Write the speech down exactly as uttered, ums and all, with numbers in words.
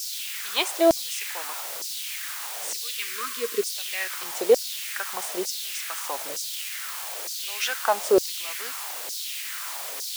Есть ли у насекомых? Сегодня многие представляют интеллект как мыслительную способность. Но уже к концу этой главы